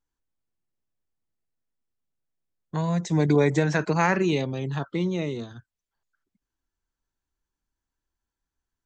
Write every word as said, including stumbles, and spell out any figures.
Oh, cuma dua jam satu hari ya main H P-nya ya.